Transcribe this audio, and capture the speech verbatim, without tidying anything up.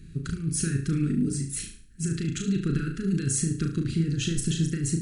okrenut svetovnoj muzici. Zato je čudi podatak da se tokom hiljadu šessto šezdeset